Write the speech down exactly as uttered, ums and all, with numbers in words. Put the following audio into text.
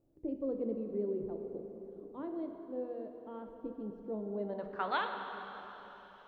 people are going to be really helpful. I went for ass-kicking strong women of colour.